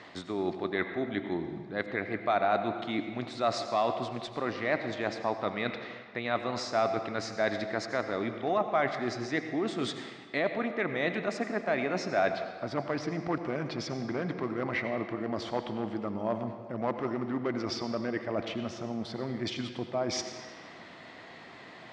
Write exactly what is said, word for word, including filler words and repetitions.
do poder público deve ter reparado que muitos asfaltos, muitos projetos de asfaltamento têm avançado aqui na cidade de Cascavel. E boa parte desses recursos é por intermédio da Secretaria da cidade. Mas é uma parceria importante. Esse é um grande programa chamado Programa Asfalto Novo Vida Nova. É o maior programa de urbanização da América Latina. Serão, serão investidos totais